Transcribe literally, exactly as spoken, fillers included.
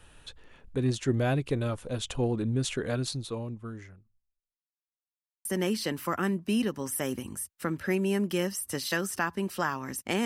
but is dramatic enough as told in Mister Edison's own version. Destination for unbeatable savings, from premium gifts to show-stopping flowers and